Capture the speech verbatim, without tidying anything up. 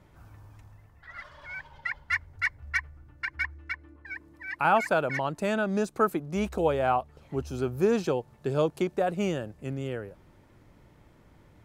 I also had a Montana Miss Perfect decoy out, which was a visual to help keep that hen in the area.